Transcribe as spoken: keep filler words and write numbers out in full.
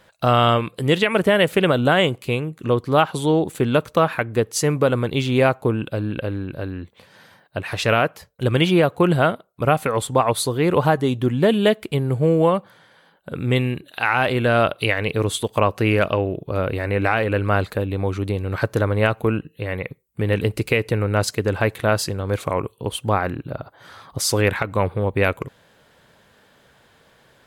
نرجع مرة تانية فيلم اللاين كينج، لو تلاحظوا في اللقطة حقت سيمبا لما يجي يأكل ال ال ال الحشرات، لما يجي يأكلها رافع أصبعه الصغير، وهذا يدل لك إنه هو من عائلة يعني أرستقراطية أو يعني العائلة المالكة اللي موجودين، إنه حتى لما يأكل يعني من الانتيكيت إنه الناس كده الهاي كلاس إنهم يرفعوا الأصبع الصغير حقهم هو بيأكلوا.